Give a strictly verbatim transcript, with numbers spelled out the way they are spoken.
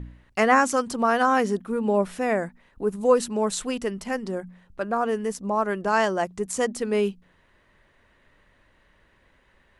And as unto mine eyes it grew more fair, with voice more sweet and tender, but not in this modern dialect, it said to me,